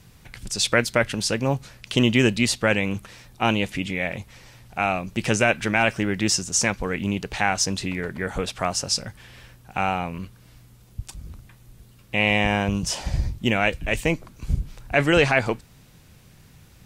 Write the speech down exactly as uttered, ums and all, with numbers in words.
If it's a spread spectrum signal, can you do the despreading on E F P G A? Um, because that dramatically reduces the sample rate you need to pass into your, your host processor. Um, and, you know, I, I think I have really high hope